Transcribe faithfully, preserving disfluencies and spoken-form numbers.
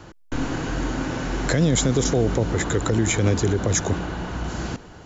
Конечно, это слово «папочка» колючее на телепачку.